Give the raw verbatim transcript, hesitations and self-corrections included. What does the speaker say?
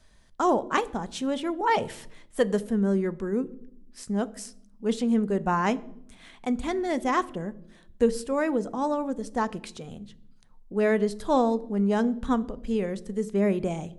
"Oh, I thought she was your wife," said the familiar brute, Snooks, wishing him goodbye. And ten minutes after, the story was all over the stock exchange, where it is told when young Pump appears to this very day.